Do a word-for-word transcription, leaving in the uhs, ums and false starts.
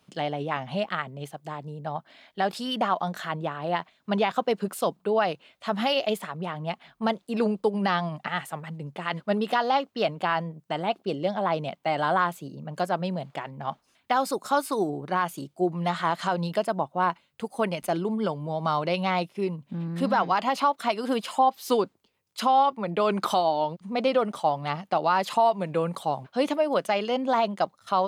หลายๆอย่างให้อ่านในสัปดาห์นี้เนาะแล้วที่ดาวอังคารย้ายอ่ะมันย้ายเข้าไปพฤษภด้วยทำให้ไอ้สามอย่างเนี้ยมันอีลุงตุงนังอ่ะสัมพันธ์ถึงกันมันมีการแลกเปลี่ยนกันแต่แลกเปลี่ยนเรื่องอะไรเนี่ยแต่ละราศีมันก็จะไม่เหมือนกันเนาะดาวศุกร์เข้าสู่ราศีกุมนะคะคราวนี้ก็จะบอกว่าทุกคนเนี่ยจะลุ่มหลงมัวเมาได้ง่ายขึ้นคือแบบว่าถ้าชอบใครก็คือชอบสุดชอบเหมือนโดนของไม่ได้โดนของนะแต่ว่าชอบเหมือนโดนของเฮ้ยทำไมหัวใจเล่นแรงกับเขา